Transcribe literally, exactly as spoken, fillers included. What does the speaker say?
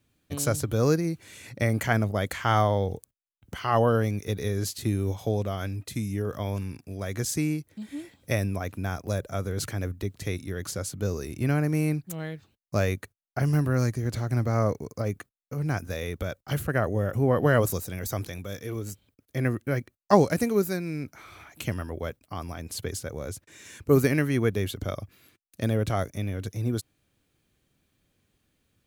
accessibility and kind of like how empowering it is to hold on to your own legacy mm-hmm. and like not let others kind of dictate your accessibility. You know what I mean? Word. Like I remember like they were talking about like, or not they, but I forgot where who where I was listening or something, but it was in a, like, oh, I think it was in, I can't remember what online space that was, but it was an interview with Dave Chappelle and they were talking and, and he was